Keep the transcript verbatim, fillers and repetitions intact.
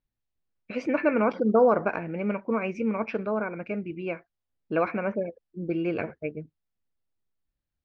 بحيث ان احنا ما نقعدش ندور بقى، من ما نكونوا عايزين ما نقعدش ندور على مكان بيبيع، لو احنا مثلا بالليل او حاجه.